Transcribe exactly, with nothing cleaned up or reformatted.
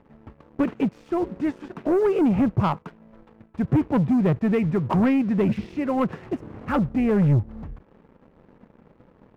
But it's so dis. Only in hip hop do people do that. Do they degrade? Do they shit on? It's, how dare you?